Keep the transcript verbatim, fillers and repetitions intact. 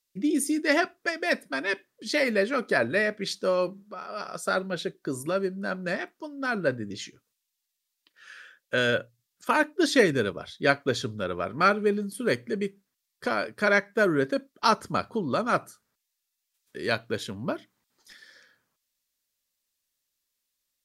D C'de hep Ba Batman hep şeyle, Joker'le, hep işte o ba sarmaşık kızla bilmem ne, hep bunlarla didişiyor. Eee, farklı şeyleri var, yaklaşımları var. Marvel'in sürekli bir ka karakter üretip atma, kullan, at yaklaşımı var.